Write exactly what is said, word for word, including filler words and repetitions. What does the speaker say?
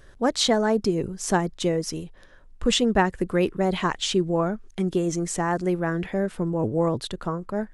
"What shall I do?" sighed Josie, pushing back the great red hat she wore and gazing sadly round her for more worlds to conquer.